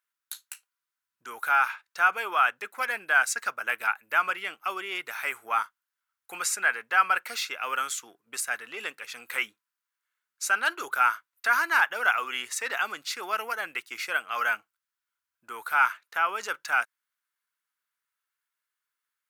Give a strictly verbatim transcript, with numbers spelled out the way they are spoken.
Doka ta baiwa duk waɗanda suka balaga damar yin aure da haihuwa, kuma suna da damar kashe aurensu bisa dalilin ƙashin kai. Sannan doka ta hana ɗaura aure sai da amincewar waɗanda ke shirin auren. Doka ta wajabta